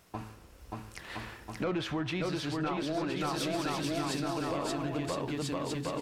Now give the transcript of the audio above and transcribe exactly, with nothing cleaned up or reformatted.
Notice where Jesus is not warning, not warning, not warning, not warning,